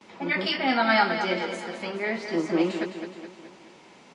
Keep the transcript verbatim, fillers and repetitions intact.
And you're keeping an eye on the digits, the fingers, just mm-hmm. to make sure.